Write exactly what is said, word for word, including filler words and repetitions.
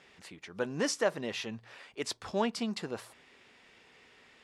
future. But in this definition, it's pointing to the